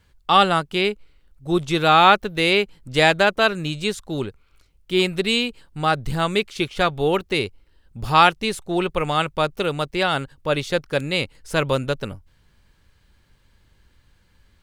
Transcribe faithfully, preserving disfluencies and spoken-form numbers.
हालां-के, गुजरात दे जैदातर निजी स्कूल केंद्री माध्यमिक शिक्षा बोर्ड ते भारती स्कूल प्रमाणपत्र मतेहान परिशद् कन्नै सरबंधत न।